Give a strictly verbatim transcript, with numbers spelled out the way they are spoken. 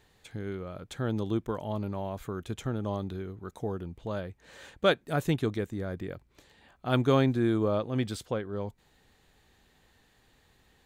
to uh, turn the looper on and off, or to turn it on to record and play. But I think you'll get the idea. I'm going to, uh, let me just play it real